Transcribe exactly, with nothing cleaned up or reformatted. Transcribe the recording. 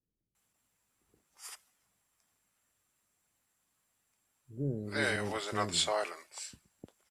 There was another silence.